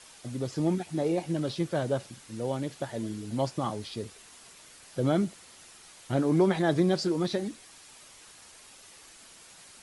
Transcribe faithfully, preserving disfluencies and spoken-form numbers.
دي بس المهم احنا ايه، احنا ماشيين في هدفنا اللي هو نفتح المصنع او الشركه. تمام. هنقول لهم احنا عايزين نفس القماشه دي.